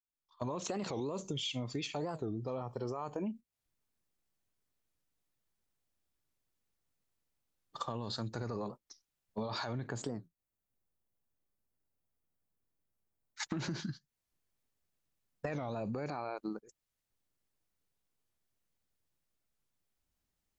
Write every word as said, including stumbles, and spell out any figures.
خلاص يعني خلصت، مش مفيش حاجة هتقدر هترزعها تاني؟ خلاص انت كده غلط. هو حيوان الكسلان. باين على باين على ال...